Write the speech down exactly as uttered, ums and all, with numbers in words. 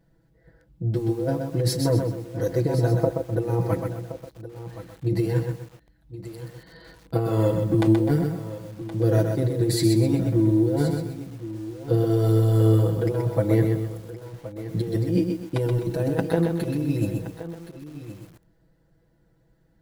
dua plus enam berarti kan dapat delapan gitu ya gitu ya uh, dua berarti di sini dua uh, delapan ya. Jadi yang ditanyakan keliling